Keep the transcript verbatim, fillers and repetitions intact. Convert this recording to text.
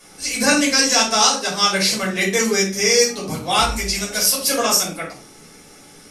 इधर निकल जाता जहां लक्ष्मण लेटे हुए थे तो भगवान के जीवन का सबसे बड़ा संकट